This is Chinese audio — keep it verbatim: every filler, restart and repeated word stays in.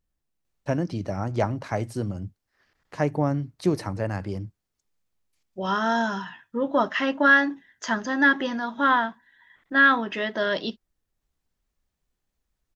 才能抵达阳台之门，开关就藏在那边。哇，如果开关藏在那边的话，那我觉得一